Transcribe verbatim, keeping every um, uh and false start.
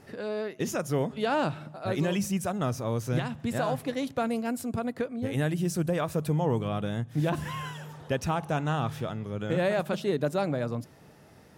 Äh, ist das so? Ja. Also, ja innerlich sieht's anders aus. Äh. Ja, bist ja. du aufgeregt bei den ganzen Panneköppen hier? Ja, innerlich ist so Day After Tomorrow gerade. Ja. Der Tag danach für andere. Ne? Ja, ja, verstehe. Das sagen wir ja sonst.